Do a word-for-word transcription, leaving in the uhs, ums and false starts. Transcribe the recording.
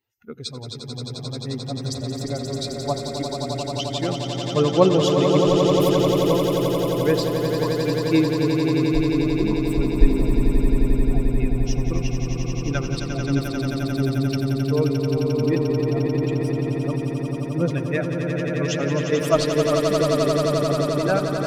Creo que es algo así. Ahora que hay tanta estadística, creo que es el cuarto equipo con más posesión. Con lo cual los equipos ves nosotros y la verdad es que todo bien. No es la idea. No sabemos que hay fase de